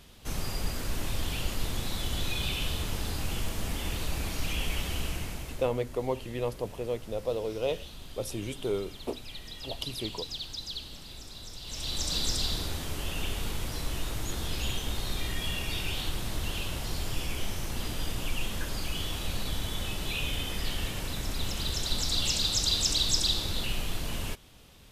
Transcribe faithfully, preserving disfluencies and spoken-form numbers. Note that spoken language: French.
Si t'es un mec comme moi qui vit l'instant présent et qui n'a pas de regrets, bah c'est juste euh, pour kiffer quoi.